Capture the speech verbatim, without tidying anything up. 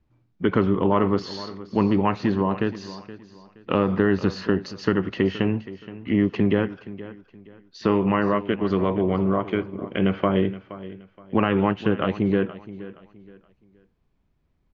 because a lot of us, when we launch these rockets, uh, there is a cert certification you can get. So my rocket was a level one rocket, and if I, when I launch it, I can get